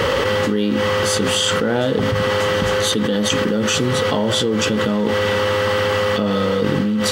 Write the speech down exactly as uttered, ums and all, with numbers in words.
rate, subscribe. Sick Nasty Productions. Also check out uh, the